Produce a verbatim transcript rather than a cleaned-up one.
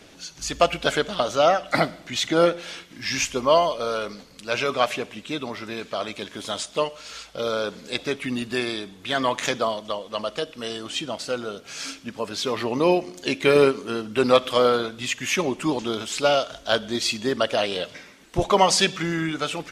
Ce n'est pas tout à fait par hasard, puisque, justement, euh, la géographie appliquée, dont je vais parler quelques instants, euh, était une idée bien ancrée dans, dans, dans ma tête, mais aussi dans celle du professeur Journeau, et que euh, de notre discussion autour de cela a décidé ma carrière. Pour commencer plus, de façon plus